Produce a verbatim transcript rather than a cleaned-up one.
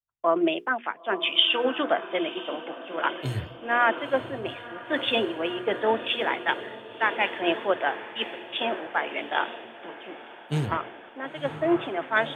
呃没办法赚取收入的这样的一种补助了。嗯，那这个是每十四天以为一个周期来的，大概可以获得一千五百元的补助。嗯，啊，那这个申请的方式